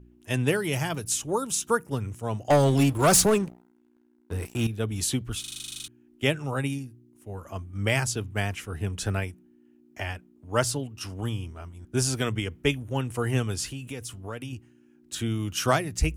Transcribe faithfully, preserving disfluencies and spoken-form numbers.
And there you have it. Swerve Strickland from All Elite Wrestling, the A E W Super, getting ready for a massive match for him tonight at Wrestle Dream. I mean, this is going to be a big one for him as he gets ready to try to take